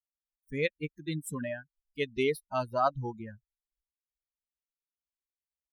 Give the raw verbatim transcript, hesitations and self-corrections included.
ਫੇਰ ਇੱਕ ਦਿਨ ਸੁਣਿਆ ਕਿ ਦੇਸ ਆਜ਼ਾਦ ਹੋ ਗਿਆ.